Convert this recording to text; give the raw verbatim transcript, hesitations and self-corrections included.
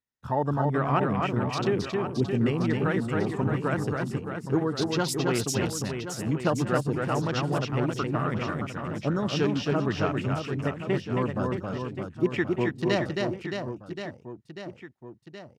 Call them on your auto insurance too, with the name your price tool from Progressive. It works just the way it says. You tell Progressive how much you want to pay for car insurance, and they'll show you coverage options that fit your budget. Get your quote today.